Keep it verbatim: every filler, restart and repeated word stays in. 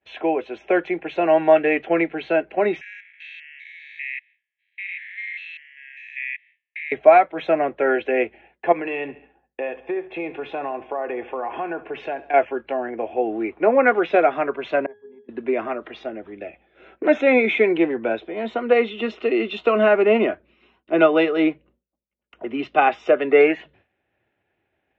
School, it says thirteen percent on Monday, twenty percent, twenty-five percent on Thursday, coming in at fifteen percent on Friday for one hundred percent effort during the whole week. No one ever said one hundred percent effort needed to be one hundred percent every day. I'm not saying you shouldn't give your best, but you know, some days you just you just don't have it in you. I know lately, these past seven days,